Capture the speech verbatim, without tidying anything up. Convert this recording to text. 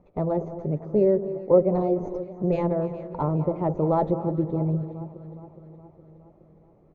unless it's in a clear, organized manner um, that has a logical beginning